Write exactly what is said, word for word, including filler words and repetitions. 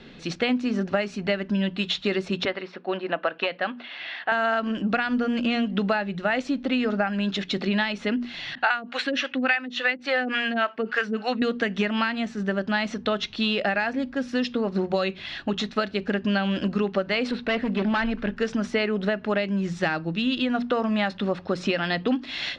Асистенции за двадесет и девет минути и четиридесет и четири секунди на паркета. Брандън Инг добави двадесет и три, Йордан Минчев четиринадесет. По същото време Швеция пък загуби от Германия с деветнадесет точки разлика, също в двубой от четвъртия кръг на група Д. С успеха Германия прекъсна серия от две поредни загуби и на второ място в класирането.